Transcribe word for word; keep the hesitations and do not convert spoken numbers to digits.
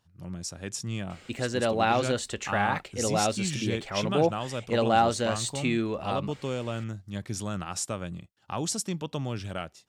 normálne sa hecni a because it allows us to track, it allows us to be accountable, it allows us to um, alebo to je len nejaké zlé nastavenie. A už sa s tým potom môžeš hrať.